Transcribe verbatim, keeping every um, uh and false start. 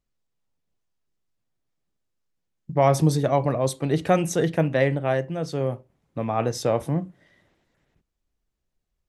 Boah, das muss ich auch mal ausprobieren. Ich kann, ich kann Wellen reiten, also normales Surfen.